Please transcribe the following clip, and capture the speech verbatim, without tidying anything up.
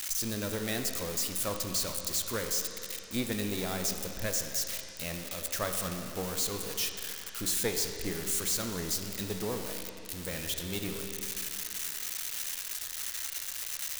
In another man's clothes, he felt himself disgraced, even in the eyes of the peasants and of Trifon Borisovich, whose face appeared for some reason in the doorway and vanished immediately.